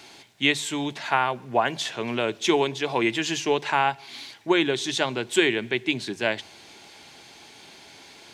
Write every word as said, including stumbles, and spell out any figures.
耶稣他完成了救恩之后，也就是说，他为了世上的罪人被钉死在